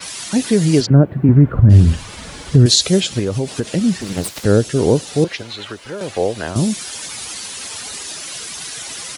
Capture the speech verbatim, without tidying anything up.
I fear he is not to be reclaimed. There is scarcely a hope that anything in his character or fortunes is repairable now.